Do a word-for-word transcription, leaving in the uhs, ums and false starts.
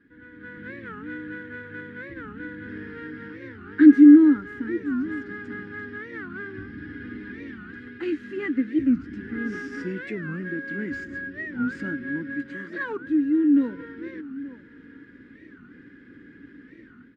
And you know our son is just returned. I fear the village diviner. Set your mind at rest. Our son will not be chosen. How do you know?